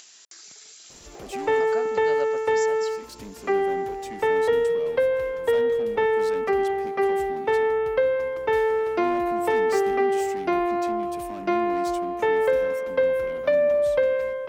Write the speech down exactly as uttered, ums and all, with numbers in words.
Почему? А как мне надо подписать? sixteenth of November two thousand twelve, Fancom will present his peak cough monitor. We are convinced the industry will continue to find new ways to improve the health and welfare of animals.